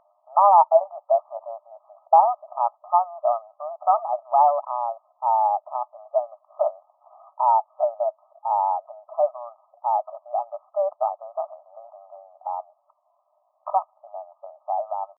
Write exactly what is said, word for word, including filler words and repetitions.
More famous Exodus spells have puns on Bruton as well as uh, Captain James Chase, uh, so that uh, the tables uh, could be understood by those others reading the um, questioning, so um,